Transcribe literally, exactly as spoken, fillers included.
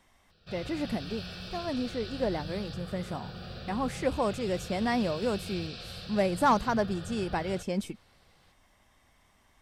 对，这是肯定。但问题是一个两个人已经分手，然后事后这个前男友又去伪造他的笔记，把这个钱取。